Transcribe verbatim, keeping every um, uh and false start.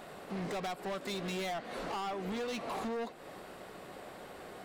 go about four feet in the air. Uh, really cool